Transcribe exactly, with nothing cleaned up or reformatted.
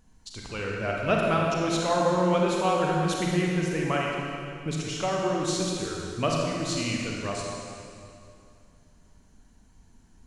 declared that, let Mountjoy Scarborough and his father have misbehaved as they might, Mister Scarborough's sister must be received at Russell.